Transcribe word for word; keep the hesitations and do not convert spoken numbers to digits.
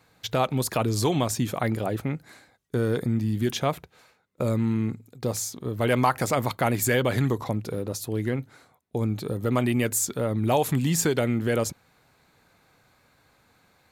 Staat muss gerade so massiv eingreifen äh, in die Wirtschaft, ähm, dass, weil der Markt das einfach gar nicht selber hinbekommt, äh, das zu regeln. Und äh, wenn man den jetzt ähm, laufen ließe, dann wäre das